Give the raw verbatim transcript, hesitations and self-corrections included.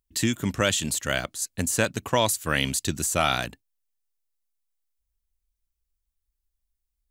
two compression straps and set the cross frames to the side.